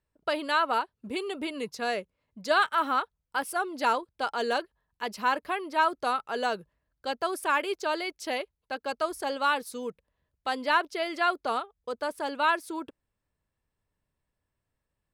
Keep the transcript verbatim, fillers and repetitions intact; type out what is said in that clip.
पहिनावा भिन्न भिन्न छै, जँ अहाँ असम जाउ तँ अलग आ झारखण्ड जाउ तँ अलग, कतहुँ साड़ी चलैत छै तँ कतहुँ सलवार सूट, पंजाब चलि जाउ तँ ओतय सलवार सूट।